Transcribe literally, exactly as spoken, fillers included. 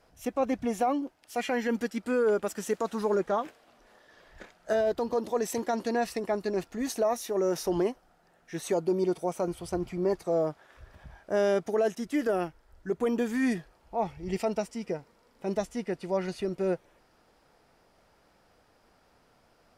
C'est pas déplaisant, ça change un petit peu parce que c'est pas toujours le cas. Euh, ton contrôle est cinquante-neuf, cinquante-neuf plus là sur le sommet. Je suis à deux mille trois cent soixante-huit mètres. Euh, euh, pour l'altitude, le point de vue, oh, il est fantastique. Fantastique, tu vois, je suis un peu...